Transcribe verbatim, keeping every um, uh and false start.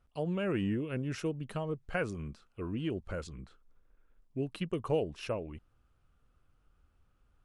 I'll marry you and you shall become a peasant, a real peasant. We'll keep a colt, shall we?